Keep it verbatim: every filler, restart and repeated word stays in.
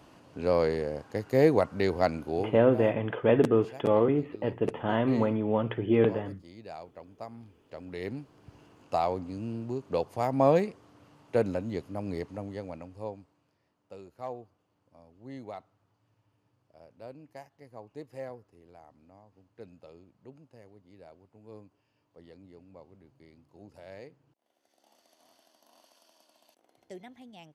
rồi cái kế hoạch điều hành của tell their incredible stories at the time when you want to hear them. Chỉ đạo trọng tâm, trọng điểm, tạo những bước đột phá mới trên lĩnh vực nông nghiệp, nông dân và nông thôn. Từ khâu uh, quy hoạch uh, đến các cái khâu tiếp theo thì làm nó cũng trình tự đúng theo cái chỉ đạo của Trung ương và vận dụng vào cái điều kiện cụ thể. Từ năm hai nghìn